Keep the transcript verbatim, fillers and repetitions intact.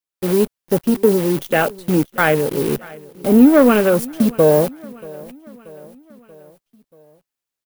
the people who reached out to me privately. And you were one of those people